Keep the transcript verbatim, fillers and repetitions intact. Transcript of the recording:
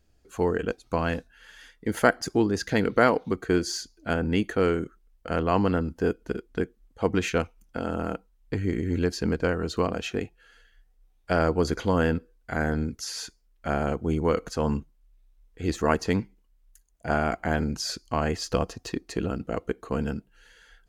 for it, let's buy it. In fact, all this came about because uh, Nico uh, Laamanen, the, the, the publisher uh, who, who lives in Madeira as well, actually, uh, was a client, and uh, we worked on his writing, uh, and I started to, to learn about Bitcoin, and